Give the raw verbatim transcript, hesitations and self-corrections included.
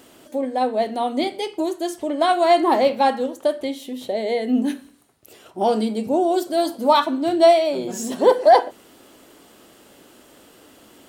Spoulaouen, en inigous de spoulaouen, hei va dourst a te chuchen. En inigous de douarnenez.